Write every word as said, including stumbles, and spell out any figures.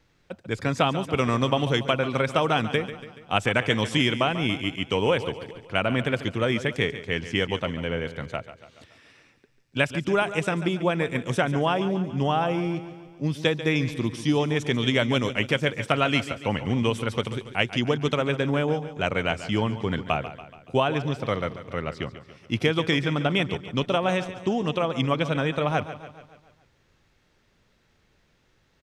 Descansamos, pero no nos vamos a ir para el restaurante a hacer a que nos sirvan y, y, y todo esto. Claramente la Escritura dice que, que el siervo también debe descansar. La Escritura es ambigua, en, en, o sea, no hay, un, no hay un set de instrucciones que nos digan, bueno, hay que hacer, esta es la lista, tomen, un, dos, tres, cuatro, cinco. Aquí vuelve otra vez de nuevo la relación con el Padre. ¿Cuál es nuestra re relación? ¿Y qué es lo que dice el mandamiento? No trabajes tú no traba y no hagas a nadie trabajar.